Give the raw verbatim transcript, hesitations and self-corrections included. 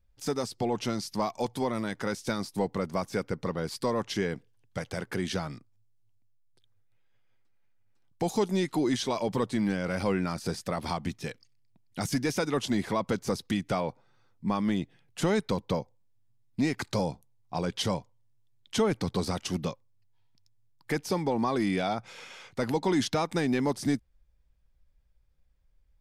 Predseda spoločenstva Otvorené kresťanstvo pre dvadsiate prvé storočie Peter Kryžan. Po chodníku išla oproti mne rehoľná sestra v habite. Asi desaťročný chlapec sa spýtal: Mami, čo je toto? Nie kto, ale čo? Čo je toto za čudo? Keď som bol malý ja, tak v okolí štátnej nemocnice